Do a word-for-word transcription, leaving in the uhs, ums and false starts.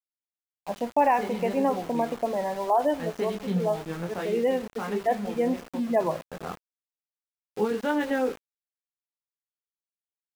Això farà que quedin automàticament anul·lades les vostres referides especialitats vigents fins llavors.